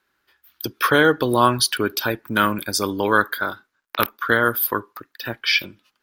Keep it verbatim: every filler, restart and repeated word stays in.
The prayer belongs to a type known as a lorica, a prayer for protection.